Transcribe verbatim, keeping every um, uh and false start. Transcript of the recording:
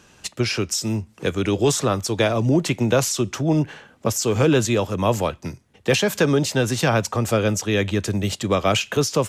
beschützen. Er würde Russland sogar ermutigen, das zu tun, was zur Hölle sie auch immer wollten. Der Chef der Münchner Sicherheitskonferenz reagierte nicht überrascht. Christoph